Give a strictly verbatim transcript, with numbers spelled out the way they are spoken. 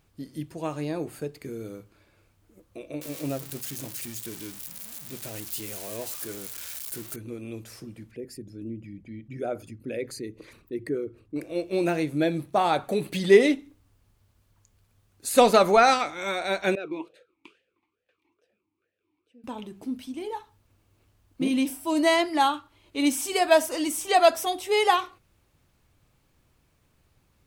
Il ne pourra rien au fait que on, on a de plus en plus de, de, de parity error, que, que, que notre full duplex est devenu du, du, du half duplex et, et qu'on n'arrive même pas à compiler sans avoir un, un, un abort. Tu me parles de compiler là ? Mais oui. Les phonèmes là ? Et les syllabes, les syllabes accentuées là ?